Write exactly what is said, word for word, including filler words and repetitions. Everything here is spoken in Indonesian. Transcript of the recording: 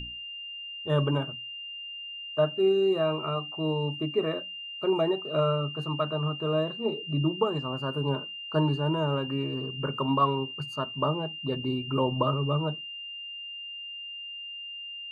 Ya benar. Tapi yang aku pikir ya, kan banyak eh, kesempatan hotel layar sih di Dubai salah satunya. Kan di sana lagi berkembang pesat banget, jadi global banget.